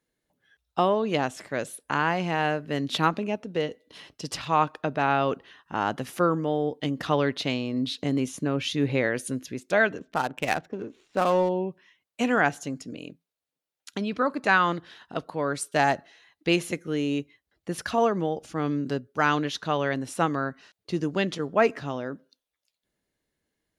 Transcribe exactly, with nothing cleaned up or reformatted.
Oh, yes, Chris. I have been chomping at the bit to talk about uh, the fur molt and color change in these snowshoe hares since we started this podcast because it's so interesting to me. And you broke it down, of course, that basically this color molt from the brownish color in the summer to the winter white color